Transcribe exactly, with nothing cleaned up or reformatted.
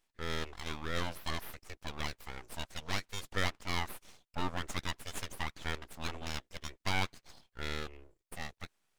and I raised this to keep the lights on. So to write this broadcast, go once I get to six dot com, it's one way of giving back, and to,